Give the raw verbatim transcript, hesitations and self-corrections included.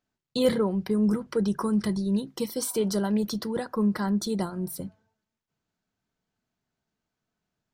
Irrompe un gruppo di contadini che festeggia la mietitura con canti e danze.